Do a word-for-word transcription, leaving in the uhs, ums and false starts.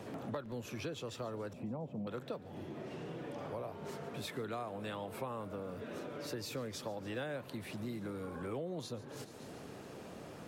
Bah, le bon sujet, ça sera la loi de finances au mois d'octobre. Voilà, puisque là, on est en fin de session extraordinaire qui finit le, le onze.